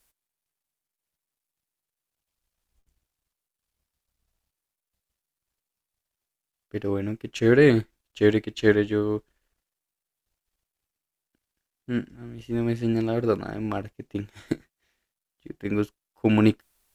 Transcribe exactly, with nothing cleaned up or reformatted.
Pero bueno, qué chévere, chévere, qué chévere. Yo, mm, a mí sí no me enseñan la verdad nada de marketing. Yo tengo es comunicación.